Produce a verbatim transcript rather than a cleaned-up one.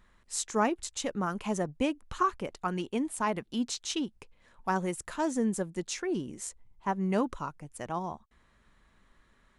Striped Chipmunk has a big pocket on the inside of each cheek, while his cousins of the trees have no pockets at all.